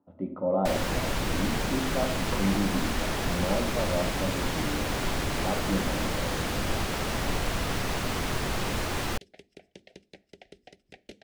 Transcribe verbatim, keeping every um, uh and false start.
Articolare caratteristica condivisa una volta vostra visione. Pazienza.